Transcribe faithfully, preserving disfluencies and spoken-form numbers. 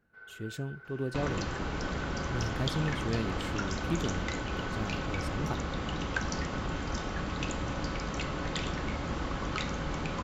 学生多多交流。那很开心呢，学院也是批准了我的这样一个想法。